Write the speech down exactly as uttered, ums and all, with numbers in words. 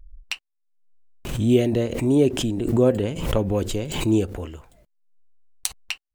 Yiende nie kind gode to boche nie polo.